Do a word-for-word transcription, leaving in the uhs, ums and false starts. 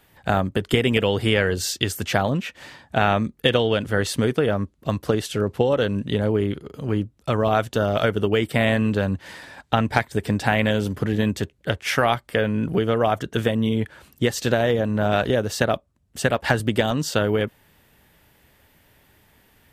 Um, but getting it all here is is the challenge. Um, it all went very smoothly. I'm I'm pleased to report, and you know we we arrived uh, over the weekend and unpacked the containers and put it into a truck, and we've arrived at the venue yesterday, and uh, yeah, the setup setup has begun. So we're